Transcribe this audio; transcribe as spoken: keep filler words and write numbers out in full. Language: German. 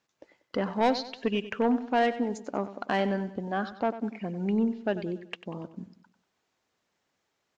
Der Horst für die Turmfalken ist auf einen benachbarten Kamin verlegt worden.